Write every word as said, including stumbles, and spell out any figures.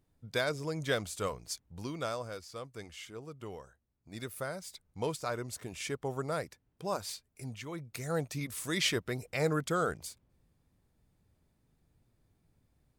Dazzling gemstones. Blue Nile has something she'll adore. Need it fast? Most items can ship overnight. Plus, enjoy guaranteed free shipping and returns.